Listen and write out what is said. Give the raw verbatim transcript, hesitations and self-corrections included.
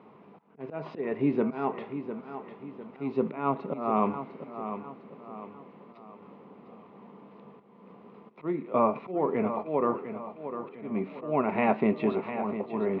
As I said, he's about, he's about, he's about, he's about, um, um, um, three, uh, four and a quarter, and a quarter, excuse me, four and a half inches, a half inch